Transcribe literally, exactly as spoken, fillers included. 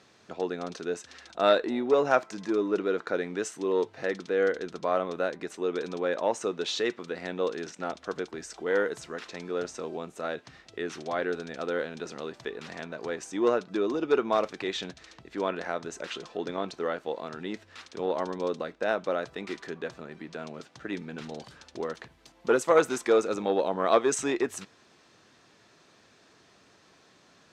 holding on to this. Uh, you will have to do a little bit of cutting. This little peg there at the bottom of that gets a little bit in the way. Also, the shape of the handle is not perfectly square. It's rectangular, so one side is wider than the other and it doesn't really fit in the hand that way. So you will have to do a little bit of modification if you wanted to have this actually holding on to the rifle underneath the old armor mode like that, but I think it could definitely be done with pretty minimal work. But as far as this goes as a mobile armor, obviously it's